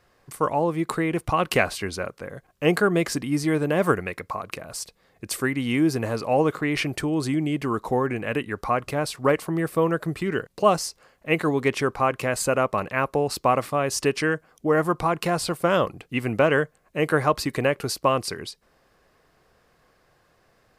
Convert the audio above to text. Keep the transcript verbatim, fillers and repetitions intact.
for all of you creative podcasters out there. Anchor makes it easier than ever to make a podcast. It's free to use and has all the creation tools you need to record and edit your podcast right from your phone or computer. Plus, Anchor will get your podcast set up on Apple, Spotify, Stitcher, wherever podcasts are found. Even better, Anchor helps you connect with sponsors.